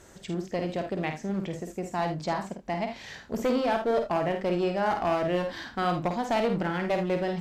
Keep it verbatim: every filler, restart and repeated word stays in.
Choose करें जो आपके मैक्सिमम ड्रेसेस के साथ जा सकता है, उसे ही आप ऑर्डर करिएगा। और बहुत सारे ब्रांड अवेलेबल